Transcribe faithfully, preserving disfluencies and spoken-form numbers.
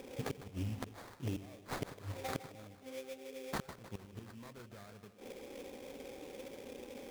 His mother died of a